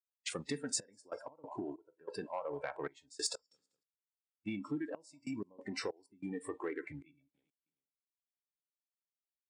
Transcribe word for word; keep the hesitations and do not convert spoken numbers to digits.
from different settings like auto-cool with a built-in auto-evaporation system. The included L C D remote controls the unit for greater convenience.